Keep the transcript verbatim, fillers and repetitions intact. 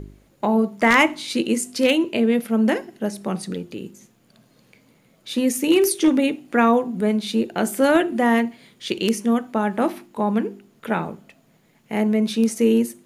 or that she is staying away from the responsibilities. She seems to be proud when she asserts that she is not part of common crowd. And when she says,